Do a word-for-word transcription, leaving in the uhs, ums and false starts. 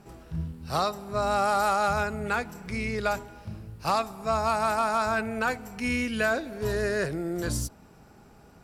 هوا نجيلة هوا نجيلة بالنسبة